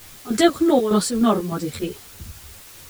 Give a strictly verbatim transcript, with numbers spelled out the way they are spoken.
Ond dewch nôl os yw'n ormod i chi.